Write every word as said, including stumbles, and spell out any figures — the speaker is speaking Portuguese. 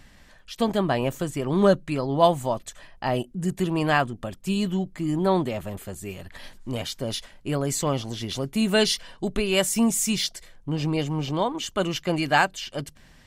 Estão também a fazer um apelo ao voto em determinado partido que não devem fazer. Nestas eleições legislativas, o P S insiste nos mesmos nomes para os candidatos a deputados.